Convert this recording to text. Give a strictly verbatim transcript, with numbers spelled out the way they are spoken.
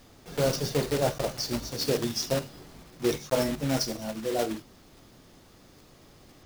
Fue asesor de la fracción socialista del Frente Nacional de la Vida.